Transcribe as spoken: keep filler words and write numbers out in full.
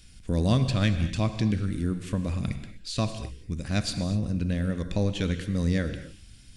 For a long time he talked into her ear from behind, softly, with a half-smile and an air of apologetic familiarity.